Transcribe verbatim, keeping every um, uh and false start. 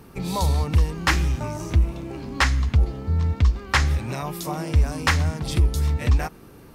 morning easy, and I'll find you, and I